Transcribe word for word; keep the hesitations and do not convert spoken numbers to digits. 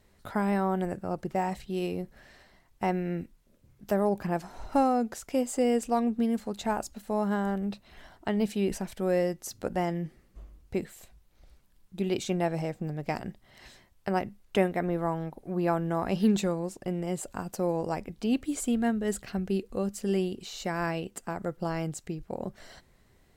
cry on and that they'll be there for you. Um, they're all kind of hugs, kisses, long meaningful chats beforehand, and a few weeks afterwards, but then poof, you literally never hear from them again. And like, don't get me wrong, we are not angels in this at all. Like, D P C members can be utterly shite at replying to people.